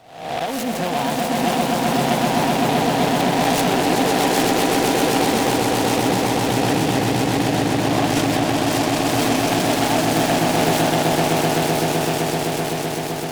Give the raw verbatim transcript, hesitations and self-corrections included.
That was until last year.